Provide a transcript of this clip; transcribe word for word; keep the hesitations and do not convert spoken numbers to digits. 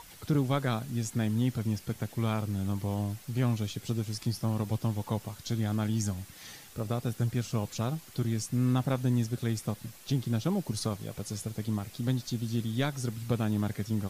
który, uwaga, jest najmniej pewnie spektakularny, no bo wiąże się przede wszystkim z tą robotą w okopach, czyli analizą, prawda? To jest ten pierwszy obszar, który jest naprawdę niezwykle istotny. Dzięki naszemu kursowi A P C Strategii Marki będziecie wiedzieli, jak zrobić badanie marketingowe.